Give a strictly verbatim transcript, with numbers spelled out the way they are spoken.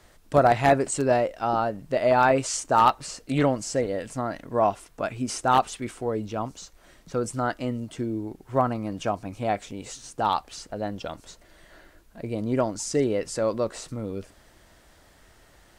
but I have it so that uh, the A I stops. You don't say it, it's not rough, but he stops before he jumps. So it's not into running and jumping. He actually stops and then jumps. Again, you don't see it, so it looks smooth.